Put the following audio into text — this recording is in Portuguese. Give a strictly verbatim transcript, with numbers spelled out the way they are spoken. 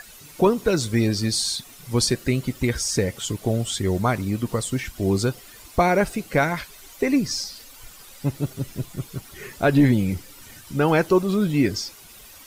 quantas vezes você tem que ter sexo com o seu marido, com a sua esposa, para ficar feliz? Adivinhe, não é todos os dias.